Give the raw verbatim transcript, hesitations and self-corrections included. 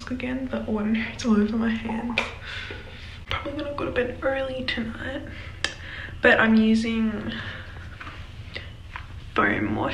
Again, the water's all over my hands. Probably gonna go to bed early tonight, but I'm using foam wash